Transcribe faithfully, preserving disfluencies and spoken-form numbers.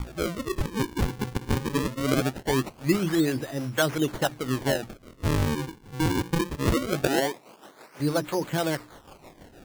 loses and doesn't accept the result. The Electoral Counter